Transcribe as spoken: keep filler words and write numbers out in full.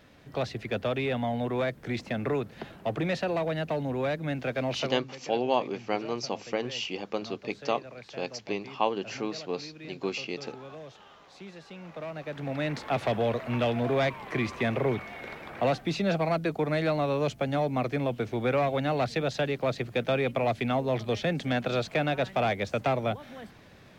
classificatori amb el noruec Christian Ruud. El primer set l'ha guanyat el noruec, mentre que en el segon... She then followed up with remnants of French she happened to have picked up to explain how the truce was negotiated. sis a cinc, però en aquests moments a favor del noruec Christian Ruud. A les piscines Bernat de Cornell, el nedador espanyol Martín López Ubero ha guanyat la seva sèrie classificatòria per a la final dels dos-cents metres esquena que es farà aquesta tarda.